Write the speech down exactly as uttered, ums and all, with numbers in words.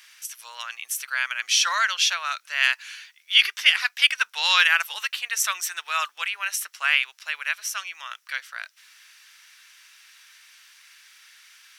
Festival on Instagram, and I'm sure it'll show up there. You could p- have pick of the board out of all the Kinder songs in the world. What do you want us to play? We'll play whatever song you want. Go for it.